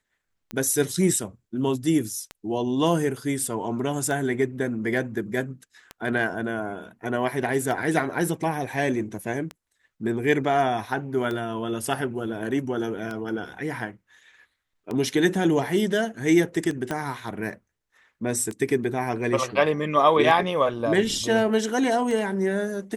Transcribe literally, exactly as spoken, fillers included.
بس رخيصة المالديفز، والله رخيصة وأمرها سهل جدا بجد بجد. أنا أنا أنا واحد عايز عايز عايز أطلعها لحالي، أنت فاهم؟ من غير بقى حد، ولا ولا صاحب ولا قريب ولا ولا أي حاجة. مشكلتها الوحيدة هي التيكت بتاعها حراق، بس التيكت بتاعها غالي شوية. غالي منه قوي يعني ولا مش مش ايه؟ مش غالي قوي يعني.